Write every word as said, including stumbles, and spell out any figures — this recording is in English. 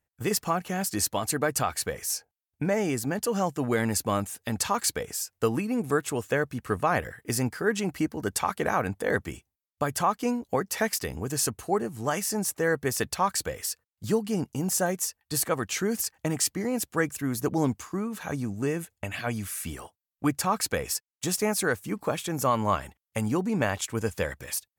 This podcast is sponsored by Talkspace. May is Mental Health Awareness Month, and Talkspace, the leading virtual therapy provider, is encouraging people to talk it out in therapy. By talking or texting with a supportive, licensed therapist at Talkspace, you'll gain insights, discover truths, and experience breakthroughs that will improve how you live and how you feel. With Talkspace, just answer a few questions online, and you'll be matched with a therapist.